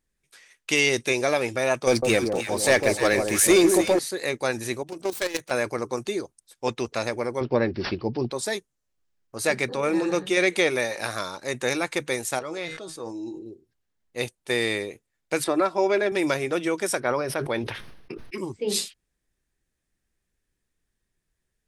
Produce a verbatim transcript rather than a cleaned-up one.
que tenga la misma edad todo el Todo el tiempo. O tiempo. sea O que el sea que el cuarenta y cinco por ciento, el cuarenta y cinco punto seis está de acuerdo contigo. O tú estás de acuerdo con el cuarenta y cinco punto seis. O sea que todo el mundo quiere que le... Ajá. Entonces las que pensaron esto son este, personas jóvenes, me imagino yo, que sacaron esa cuenta. Sí.